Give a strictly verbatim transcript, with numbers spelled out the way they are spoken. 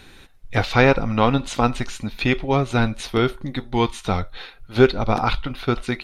Er feiert am neunundzwanzigsten Februar seinen zwölften Geburtstag, wird aber achtundvierzig